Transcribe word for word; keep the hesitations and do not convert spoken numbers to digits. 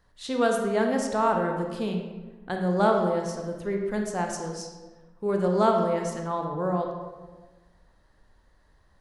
She was the youngest daughter of the king, and the loveliest of the three princesses, who were the loveliest in all the world.